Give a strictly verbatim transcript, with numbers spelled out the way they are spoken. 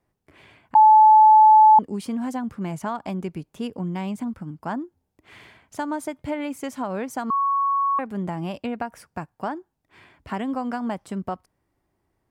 우신 화장품에서 엔드뷰티 온라인 상품권, 서머셋 팰리스 서울 서머 분당의 일 박 숙박권, 바른건강 맞춤법